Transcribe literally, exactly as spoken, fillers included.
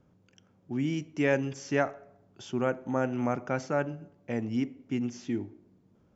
Wee Tian Siak Suratman Markasan and Yip Pin Xiu